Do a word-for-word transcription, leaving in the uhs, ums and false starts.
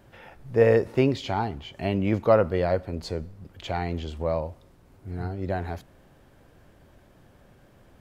The things change, and you've got to be open to change as well. You know, you don't have to